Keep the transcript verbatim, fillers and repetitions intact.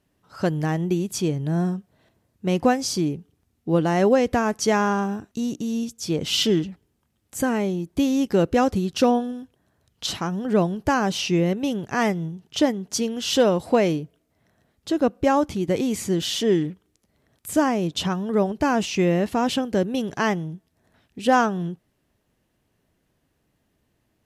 很难理解呢？没关系，我来为大家一一解释。在第一个标题中，长荣大学命案震惊社会，这个标题的意思是，在长荣大学发生的命案让